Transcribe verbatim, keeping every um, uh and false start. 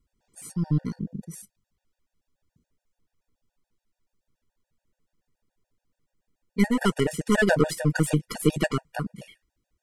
そうなんです。いや、なかったら、それがどうしても稼ぎたかったんで。